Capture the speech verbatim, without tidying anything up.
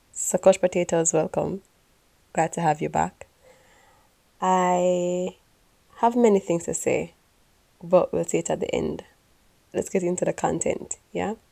So Couch Potatoes, welcome. Glad to have you back. I have many things to say, but we'll say it at the end. Let's get into the content, yeah?